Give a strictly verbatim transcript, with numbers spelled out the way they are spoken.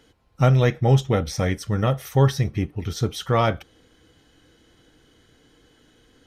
Unlike most websites, we're not forcing people to subscribe.